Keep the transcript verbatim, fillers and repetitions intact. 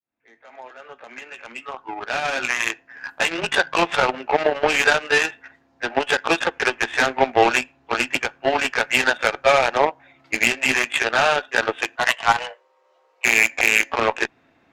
Estamos hablando también de caminos rurales, hay muchas cosas, un combo muy grande de muchas cosas, pero que sean con políticas públicas bien acertadas, ¿no? Y bien direccionadas hacia los sectores que, que con los que